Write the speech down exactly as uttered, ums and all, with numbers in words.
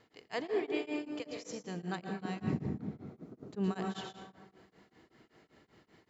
I didn't really get to see the nightlife too much.